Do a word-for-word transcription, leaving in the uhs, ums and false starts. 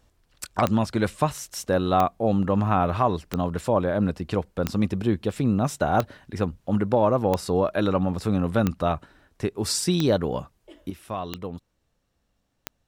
att man skulle fastställa om de här halterna av det farliga ämnet i kroppen som inte brukar finnas där, liksom, om det bara var så, eller om man var tvungen att vänta till och se då ifall de